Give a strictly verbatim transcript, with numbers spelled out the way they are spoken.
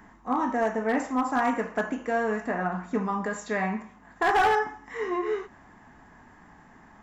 Oh, the, the very small size, the petite girl with the humongous strength.